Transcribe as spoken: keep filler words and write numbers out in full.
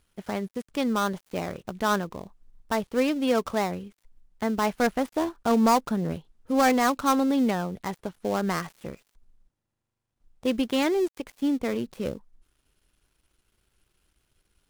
the Franciscan monastery of Donegal, by three of the O'Clerys, and by Ferfesa O'Mulconry, who are now commonly known as the Four Masters. They began in sixteen thirty-two.